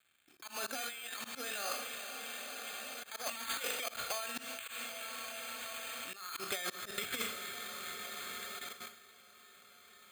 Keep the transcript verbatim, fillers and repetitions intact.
I'm gonna come in, I'm putting up. I got my flip flop on. Nah, I'm going to the